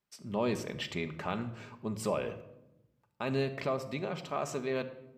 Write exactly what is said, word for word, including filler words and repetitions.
Neues entstehen kann und soll. Eine Klaus-Dinger-Straße wäre